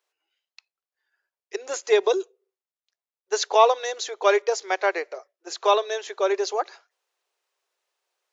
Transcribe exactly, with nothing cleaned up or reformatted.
In this table, this column names we call it as metadata. This column names we call it as what?